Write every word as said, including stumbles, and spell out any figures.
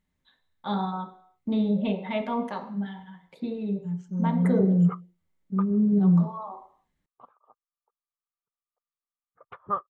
เอ่อมีเหตุให้ต้องกลับมาที่อืบ้านเกิดมอืแล้วก็ม